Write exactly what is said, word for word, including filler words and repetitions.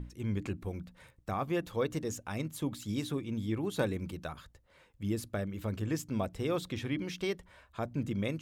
im Mittelpunkt. Da wird heute des Einzugs Jesu in Jerusalem gedacht. Wie es beim Evangelisten Matthäus geschrieben steht, hatten die Menschen